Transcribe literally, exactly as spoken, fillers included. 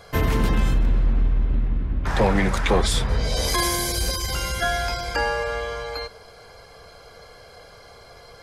Doğum günü kutlu olsun.